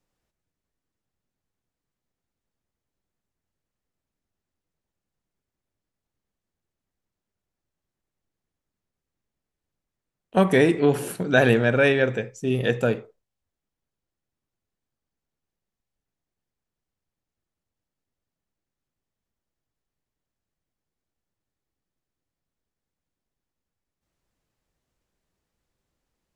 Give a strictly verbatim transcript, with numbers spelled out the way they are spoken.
Ok, uff, dale, me re divierte. Sí, estoy.